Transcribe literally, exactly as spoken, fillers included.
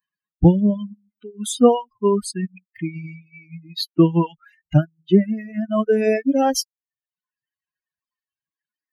Pon tus ojos en Cristo, tan lleno de gracia.